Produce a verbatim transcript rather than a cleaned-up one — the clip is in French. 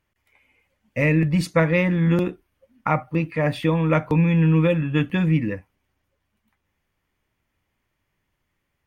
Elle disparaît le après création la commune nouvelle de Theuville.